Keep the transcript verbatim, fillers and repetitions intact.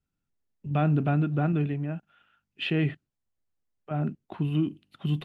Ben de ben de ben de öyleyim ya. Şey, ben kuzu kuzu